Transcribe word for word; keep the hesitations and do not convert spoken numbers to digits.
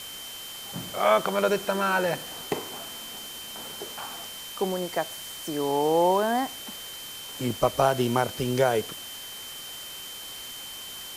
Oh, come l'ho detta male. Comunicazione. Il papà di Martin Guy.